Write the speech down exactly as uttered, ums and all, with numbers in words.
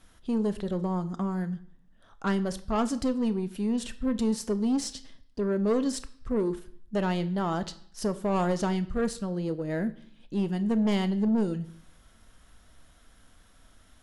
He lifted a long arm. I must positively refuse to produce the least, the remotest proof that I am not, so far as I am personally aware, even the man in the moon.